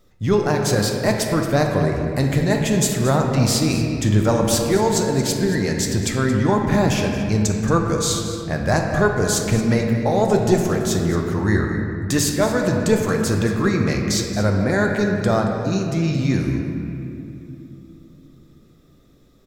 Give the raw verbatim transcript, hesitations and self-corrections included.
You'll access expert faculty and connections throughout D C to develop skills and experience to turn your passion into purpose. And that purpose can make all the difference in your career. Discover the difference a degree makes at American dot E D U.